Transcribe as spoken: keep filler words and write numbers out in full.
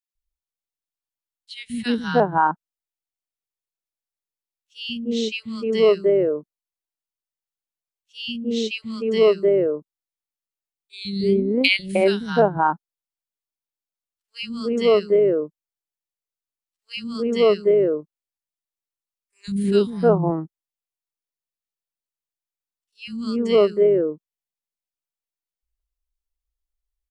Tu feras. He, she, she will, will do. do. He, he, she will, she do. will do. Il, elle, elle fera. We will, we do. will do. We will, we do. will do. Nous, Nous ferons. You will, you do. will do.